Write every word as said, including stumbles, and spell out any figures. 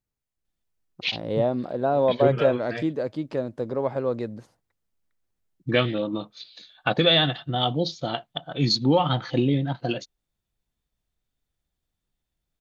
ايام، لا والله بحب كان قوي. اكيد اكيد كانت تجربة حلوة جدا. جامدة والله. هتبقى يعني احنا بص، اسبوع هنخليه من احلى